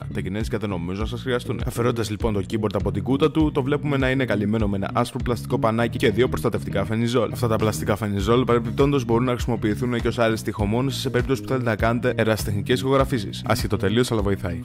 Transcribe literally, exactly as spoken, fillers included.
τα κινέζικα δεν νομίζω να σας χρειαστούν. Αφαιρώντας λοιπόν το keyboard από την κούτα του, το βλέπουμε να είναι καλυμμένο με ένα άσπρο πλαστικό πανάκι και δύο προστατευτικά φενιζόλ. Αυτά τα πλαστικά φενιζόλ παρεμπιπτόντως μπορούν να χρησιμοποιηθούν και ως άρεστη ηχομόνωση σε περίπτωση που θέλετε να κάνετε ερασιτεχνικές ηχογραφήσεις. Άσχετο τελείως, αλλά βοηθάει.